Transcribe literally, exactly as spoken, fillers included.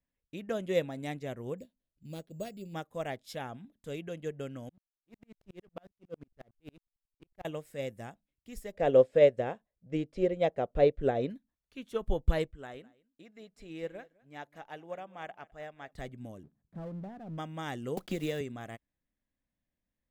idonjo e Manyanja Road, mak badi ma koracham to idonjo Donholm, idhi tir bang' kilomita adek ikalo Fedha, kisekalo Fedha dhi tir nyaka Pipeline, kichopo Pipeline idhi tir nyaka alwora mar apaya mar Taj Mall. Kaw ndara mamalo kirieyo i Maranda.